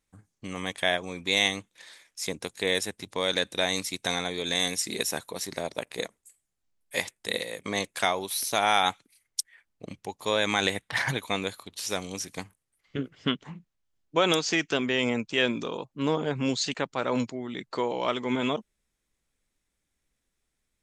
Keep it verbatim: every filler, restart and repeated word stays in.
no me cae muy bien. Siento que ese tipo de letras incitan a la violencia y esas cosas, y la verdad que este me causa un poco de malestar cuando escucho esa música. Bueno, sí, también entiendo. No es música para un público algo menor.